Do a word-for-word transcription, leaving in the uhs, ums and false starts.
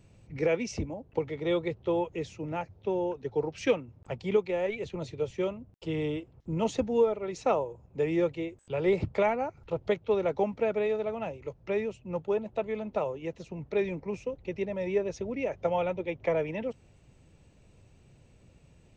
gravísimo, porque creo que esto es un acto de corrupción. Aquí lo que hay es una situación que no se pudo haber realizado, debido a que la ley es clara respecto de la compra de predios de la CONADI. Los predios no pueden estar violentados, y este es un predio incluso que tiene medidas de seguridad. Estamos hablando que hay carabineros